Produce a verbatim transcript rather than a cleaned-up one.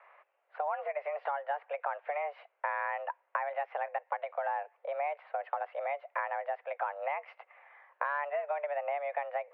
So once it is installed, just click on finish, and I will just select that particular image, so it's called as image, and I will just click on next, and this is going to be the name. You can check